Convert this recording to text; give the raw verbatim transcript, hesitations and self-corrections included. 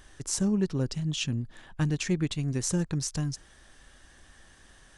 so little attention and attributing the circumstance